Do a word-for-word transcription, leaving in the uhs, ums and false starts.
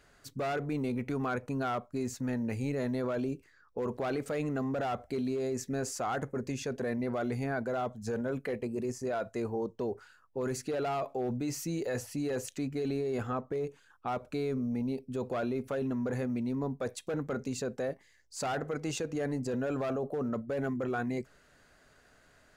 इस बार भी negative marking आपकी इसमें नहीं रहने वाली और क्वालिफाइंग नंबर आपके लिए इसमें साठ प्रतिशत रहने वाले हैं अगर आप जनरल कैटेगरी से आते हो तो। और इसके अलावा ओबीसी, एससी, एसटी के लिए यहाँ पे आपके मिनी जो क्वालिफाइड नंबर है मिनिमम पचपन प्रतिशत है। साठ प्रतिशत यानी जनरल वालों को नब्बे नंबर लाने